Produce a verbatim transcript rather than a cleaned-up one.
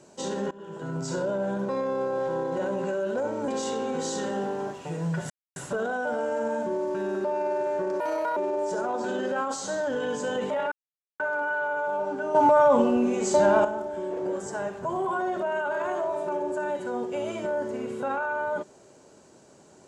是认真，两个人的其实缘分，早知道是这样，如梦一场，我才不会把爱都放在同一个地方。